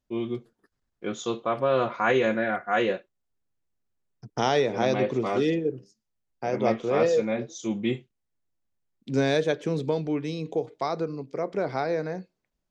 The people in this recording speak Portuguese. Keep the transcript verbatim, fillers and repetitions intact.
Tudo. Eu só tava raia, né? A raia. Raia, Era raia do mais fácil. Cruzeiro, raia Era do mais fácil, né? Atlético, De subir. né? Já tinha uns bambolim encorpados no própria raia, né?